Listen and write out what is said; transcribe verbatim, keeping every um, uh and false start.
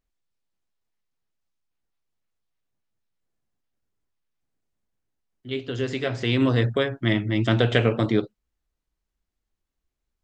Listo, Jessica, seguimos después. Me, me encantó charlar contigo.